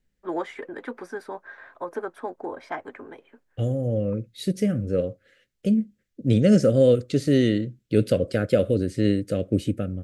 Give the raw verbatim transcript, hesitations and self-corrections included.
螺旋的，就不是说哦这个错过下一个就没了。哦，是这样子哦。诶，你那个时候就是有找家教或者是找补习班吗？